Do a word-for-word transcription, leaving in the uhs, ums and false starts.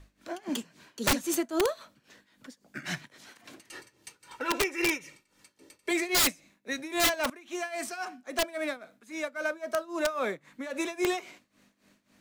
¿Que, que ya se hice todo? Pues... ¡Aló, Pixenis! ¡Pixenis! Dile a la frígida esa. Ahí está, mira, mira. Sí, acá la vida está dura, oye. Mira, dile, dile.